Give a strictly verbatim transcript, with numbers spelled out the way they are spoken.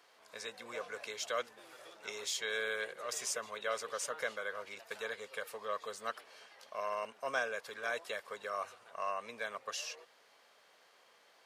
ez egy újabb lökést ad, és azt hiszem, hogy azok a szakemberek, akik itt a gyerekekkel foglalkoznak, a, amellett, hogy látják, hogy a, a mindennapos